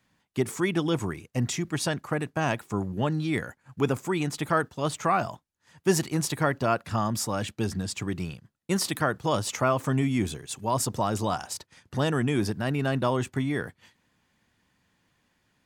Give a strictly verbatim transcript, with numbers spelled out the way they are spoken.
Get free delivery and two percent credit back for one year with a free Instacart Plus trial. Visit instacart.com slash business to redeem. Instacart Plus trial for new users while supplies last. Plan renews at ninety-nine dollars per year.